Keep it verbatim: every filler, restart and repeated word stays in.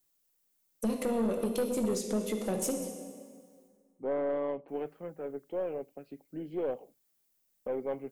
D'accord. Et quel type de sport tu pratiques? Ben, pour être honnête avec toi, j'en pratique plusieurs. Par exemple, je